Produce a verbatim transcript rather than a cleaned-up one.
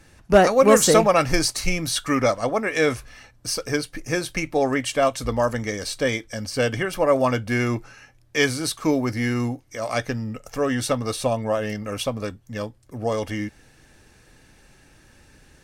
But I wonder we'll if see. someone on his team screwed up. I wonder if his his people reached out to the Marvin Gaye estate and said, here's what I want to do. Is this cool with you? You know, I can throw you some of the songwriting or some of the, you know, royalty.